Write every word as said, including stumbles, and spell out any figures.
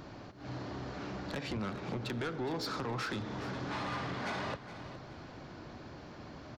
афина у тебя голос хороший